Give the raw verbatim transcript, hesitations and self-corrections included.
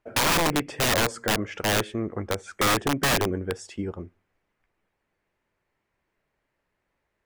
Alle Militärausgaben streichen und das Geld in Bildung investieren.